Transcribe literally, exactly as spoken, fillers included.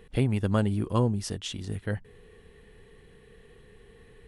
"Pay me the money you owe me," said Cheesacre.